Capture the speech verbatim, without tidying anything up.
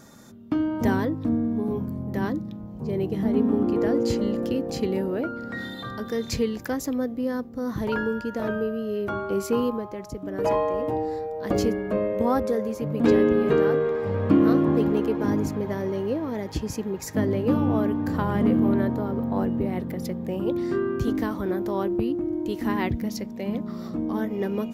दाल, मूंग दाल यानी कि हरी मूंग की दाल छिलके छिले हुए। अगर छिलका समेत भी आप हरी मूंग की दाल में भी ये ऐसे ही मेथड से बना सकते हैं। अच्छे बहुत जल्दी से पिक जाती है दाल। हाँ, पिकने के बाद इसमें डाल देंगे और अच्छी सी मिक्स कर लेंगे। और खारे होना तो आप और भी ऐड कर सकते हैं, तीखा होना तो और भी तीखा ऐड कर सकते हैं। और नमक